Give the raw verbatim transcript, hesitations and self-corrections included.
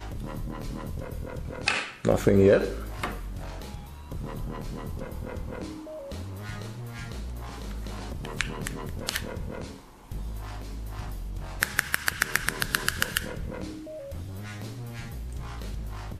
Nothing yet.